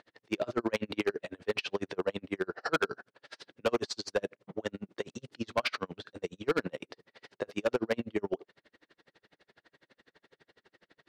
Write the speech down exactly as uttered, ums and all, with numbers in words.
the other reindeer and eventually the reindeer herder notices that when they eat these mushrooms and they urinate, that the other reindeer will